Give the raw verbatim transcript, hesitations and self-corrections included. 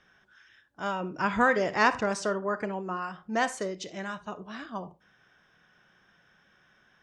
Um, I heard it after I started working on my message, and I thought, wow,